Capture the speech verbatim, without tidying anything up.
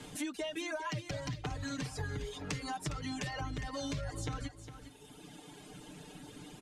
If you can't be right, I do the same thing. I told you that I never would. I told you.